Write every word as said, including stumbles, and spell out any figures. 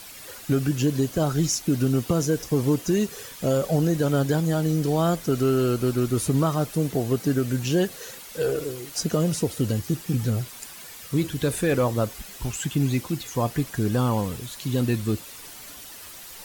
Le budget de l'État risque de ne pas être voté. Euh, on est dans la dernière ligne droite de, de, de, de ce marathon pour voter le budget. Euh, c'est quand même source d'inquiétude. Oui, tout à fait. Alors, bah, pour ceux qui nous écoutent, il faut rappeler que là, ce qui vient d'être voté,